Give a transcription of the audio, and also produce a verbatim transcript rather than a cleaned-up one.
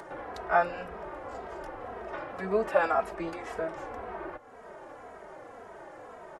and we will turn out to be useless.